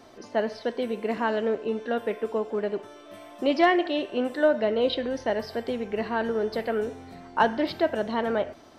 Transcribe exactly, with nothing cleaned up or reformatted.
సరస్వతి విగ్రహాలను ఇంట్లో పెట్టుకోకూడదు. నిజానికి ఇంట్లో గణేశుడు, సరస్వతి విగ్రహాలు ఉంచటం అదృష్ట ప్రధానమై